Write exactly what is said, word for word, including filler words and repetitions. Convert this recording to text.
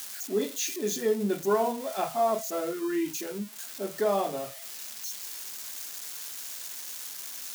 which is in the Brong Ahafo region of Ghana.